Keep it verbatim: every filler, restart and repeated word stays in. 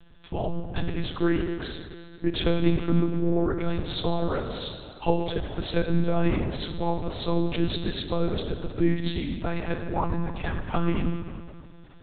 Thoth and his Greeks, returning from the war against Cyrus, halted for seven days while the soldiers disposed of the booty they had won in the campaign.